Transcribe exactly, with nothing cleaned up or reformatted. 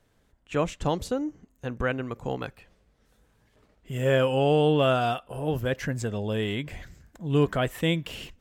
Josh Thompson and Brendan McCormick. Yeah, all uh, all veterans of the league. Look, I think